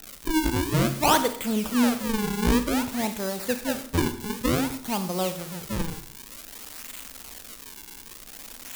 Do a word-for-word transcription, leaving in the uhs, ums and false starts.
Rabbit came from the camper as if it tumble over her.